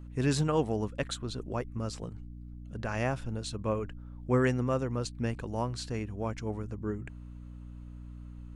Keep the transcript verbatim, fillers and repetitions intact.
It is an oval of exquisite white muslin, a diaphanous abode wherein the mother must make a long stay to watch over the brood.